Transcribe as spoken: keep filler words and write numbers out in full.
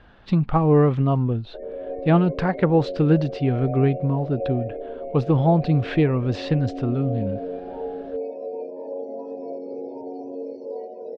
power of numbers, the unattackable stolidity of a great multitude, was the haunting fear of a sinister loneliness.